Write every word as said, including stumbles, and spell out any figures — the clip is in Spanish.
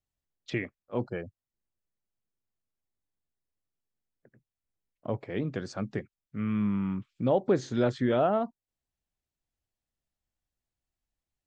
Sí, ok, ok, interesante. Mm, no, pues la ciudad,